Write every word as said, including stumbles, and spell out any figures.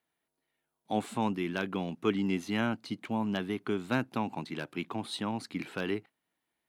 Enfant des lagans polynésiens, Titouan n'avait que vingt ans quand il a pris conscience qu'il fallait